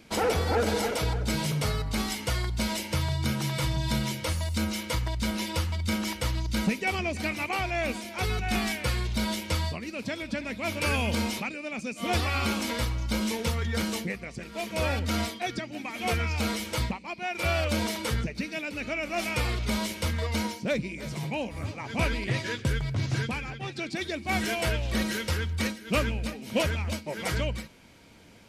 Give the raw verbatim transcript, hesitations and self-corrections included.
Se llaman Los Carnavales. ¡Ándale! Sonido Charlie ochenta y cuatro, Barrio de las Estrellas. Mientras el Coco echa fumbadora, Papá Perro se chingan las mejores rolas. Seguís, amor, la Fanny. Para Moncho Che y el Paco. Solo, Jota, borracho.